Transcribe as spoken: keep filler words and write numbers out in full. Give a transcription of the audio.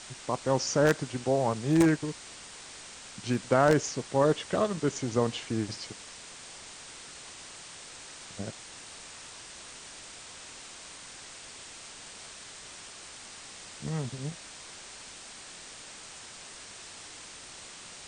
o papel certo de bom amigo, de dar esse suporte, que é uma decisão difícil. Né? Uhum.